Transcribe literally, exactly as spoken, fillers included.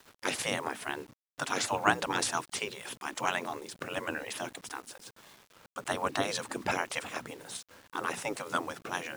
I fear, my friend, that I shall render myself tedious by dwelling on these preliminary circumstances. But they were days of comparative happiness, and I think of them with pleasure.